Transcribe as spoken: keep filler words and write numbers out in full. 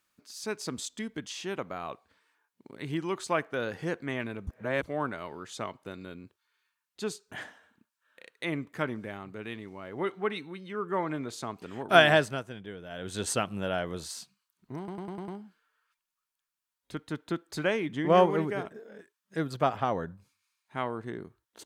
said some stupid shit about he looks like the hitman in a bad porno or something, and just and cut him down. But anyway, what what do you you were going into something? What, uh, it has nothing to do with that. It was just something that I was. Uh, t- t- t- today, Junior. Well, what do you got? It was about Howard. Howard who?